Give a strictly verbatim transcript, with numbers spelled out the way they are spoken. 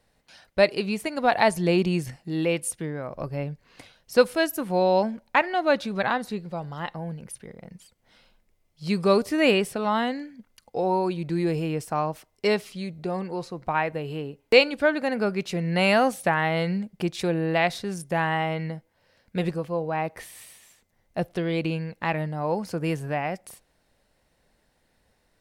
But if you think about as ladies, let's be real, okay? So first of all, I don't know about you, but I'm speaking from my own experience. You go to the hair salon or you do your hair yourself. If you don't also buy the hair, then you're probably going to go get your nails done, get your lashes done, maybe go for a wax, a threading, I don't know. So there's that.